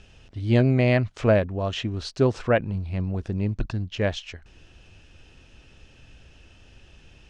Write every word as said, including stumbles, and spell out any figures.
The young man fled while she was still threatening him with an impotent gesture.